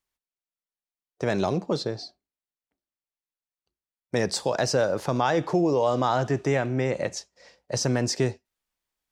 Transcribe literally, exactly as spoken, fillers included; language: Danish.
Det var en lang proces. Men jeg tror, altså for mig er kodeordet meget det der med, at altså man skal,